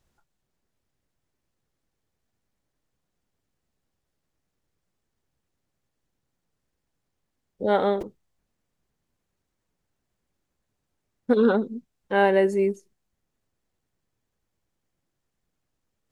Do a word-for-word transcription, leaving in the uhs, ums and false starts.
اه اه اه لذيذ.